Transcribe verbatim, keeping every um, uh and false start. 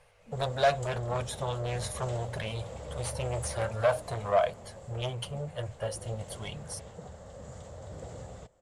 The blackbird watched all this from the tree, twisting its head left and right, blinking and testing its wings.